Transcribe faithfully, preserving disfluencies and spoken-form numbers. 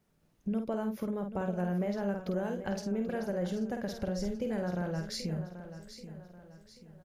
No poden formar part de la mesa electoral els membres de la Junta que es presentin a la reelecció.